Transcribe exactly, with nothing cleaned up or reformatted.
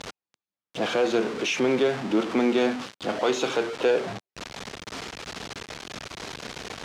Ә хәзер өч меңгә, дүрт меңгә, ә кайсы хәтта